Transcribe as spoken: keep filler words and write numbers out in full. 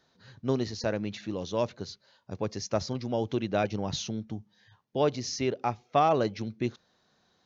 não necessariamente filosóficas, mas pode ser a citação de uma autoridade no assunto, pode ser a fala de um